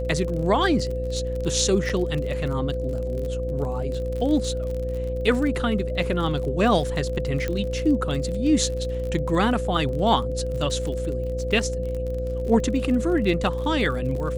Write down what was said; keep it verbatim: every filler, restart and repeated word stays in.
As it rises, the social and economic levels rise also. Every kind of economic wealth has potentially two kinds of uses: to gratify wants, thus fulfilling its destiny, or to be converted into higher and more